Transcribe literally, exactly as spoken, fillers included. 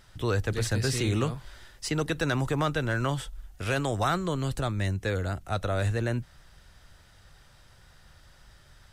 de este de presente este siglo, siglo, sino que tenemos que mantenernos renovando nuestra mente, ¿verdad? A través del